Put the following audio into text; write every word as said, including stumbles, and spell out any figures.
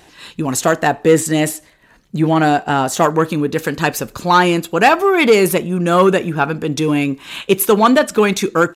You want to start that business. You want to uh, start working with different types of clients, whatever it is that you know that you haven't been doing. It's the one that's going to irk